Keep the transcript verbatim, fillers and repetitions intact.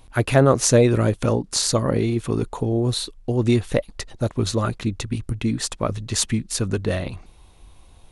I cannot say that I felt sorry for the cause or the effect that was likely to be produced by the disputes of the day.